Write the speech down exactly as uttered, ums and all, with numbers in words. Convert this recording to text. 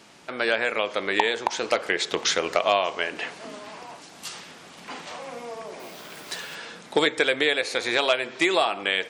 Ja Herraltamme Jeesukselta Kristukselta. Aamen. Kuvittele mielessäsi sellainen tilanne,